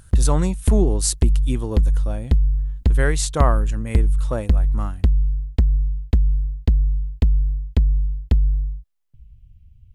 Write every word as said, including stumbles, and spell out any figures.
'Tis only fools speak evil of the clay. The very stars are made of clay like mine.